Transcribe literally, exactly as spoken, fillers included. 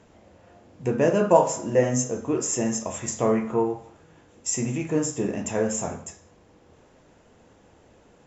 The Ballot Box lends a good sense of historical significance to the entire site.